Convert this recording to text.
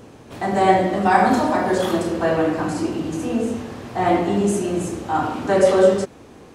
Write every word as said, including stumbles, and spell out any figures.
And then environmental factors come into play when it comes to E D Cs, and E D Cs, um, the exposure to